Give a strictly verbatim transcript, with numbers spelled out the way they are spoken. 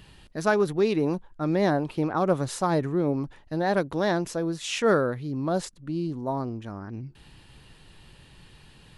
As I was waiting, a man came out of a side room, and at a glance I was sure he must be Long John.